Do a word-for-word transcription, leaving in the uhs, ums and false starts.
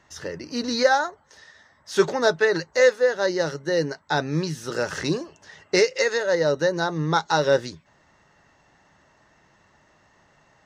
Israël. Il y a ce qu'on appelle Ever HaYarden à Mizrahi et Ever HaYarden à Ma'aravi.